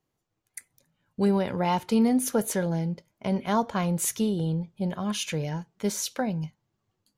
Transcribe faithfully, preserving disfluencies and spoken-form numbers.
We went rafting in Switzerland and alpine skiing in Austria this spring.